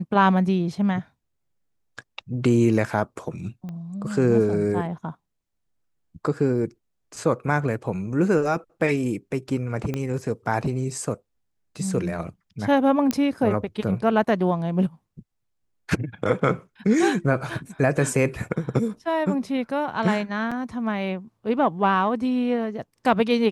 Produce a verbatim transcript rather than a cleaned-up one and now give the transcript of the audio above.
ปลามันดีใช่ไหมดีเลยครับผมอ๋อก็คือน่าสนใจค่ะก็คือสดมากเลยผมรู้สึกว่าไปไปกินมาที่นี่รู้สึกปลาที่นี่สดอืมที่สุดแล้วนะใช่เพราะบางที่เคยสำหรับตัว ไปกินก็แล้วแต่ดวงไงไม่รู้ แบบแล้วแต่เซต ใช่บางทีก็อะไรนะทำไมเอ้ยแบบว้าวดีเออกลับไปกินอีก